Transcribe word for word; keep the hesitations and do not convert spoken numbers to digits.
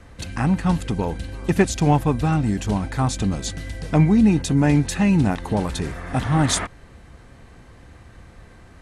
and comfortable if it's to offer value to our customers, and we need to maintain that quality at high speed.